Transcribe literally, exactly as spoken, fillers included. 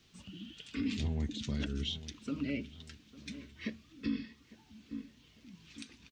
I don't like spiders. Someday.